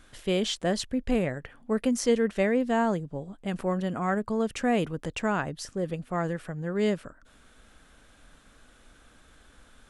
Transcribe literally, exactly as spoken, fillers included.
Fish thus prepared were considered very valuable and formed an article of trade with the tribes living farther from the river.